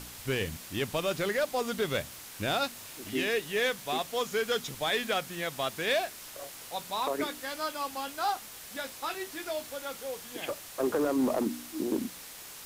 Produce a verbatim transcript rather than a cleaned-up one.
Fame, ये पता चल गया पॉजिटिव है ना? ये ये बापों से जो छुपाई जाती हैं बातें और बाप का कहना ना मानना, ये सारी चीजें उस वजह से होती हैं। अंकल हम